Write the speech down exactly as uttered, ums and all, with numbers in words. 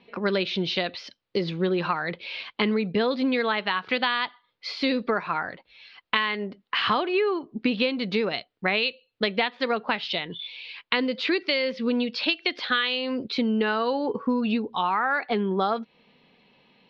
relationships is really hard. And rebuilding your life after that, super hard. And how do you begin to do it, right? Like, that's the real question. And the truth is, when you take the time to know who you are and love